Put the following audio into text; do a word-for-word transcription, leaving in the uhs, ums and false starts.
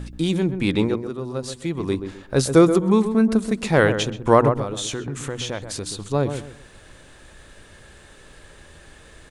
even beating a little less feebly, as though the movement of the carriage had brought about a certain fresh access of life.